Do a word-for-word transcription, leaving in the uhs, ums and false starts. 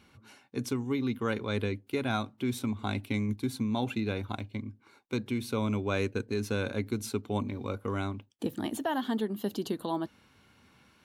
It's a really great way to get out, do some hiking, do some multi-day hiking, but do so in a way that there's a, a good support network around. Definitely. It's about one hundred fifty-two kilometres.